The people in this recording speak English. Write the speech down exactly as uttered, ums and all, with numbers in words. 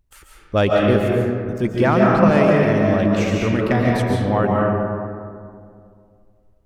Like, if the gameplay and, like, shooter mechanics were more